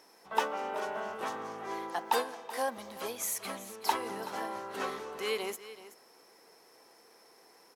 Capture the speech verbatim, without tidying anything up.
Un peu comme une vieille sculpture.